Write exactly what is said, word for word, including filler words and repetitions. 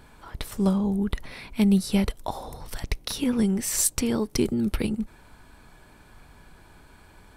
Blood flowed, and yet all that killing still didn't bring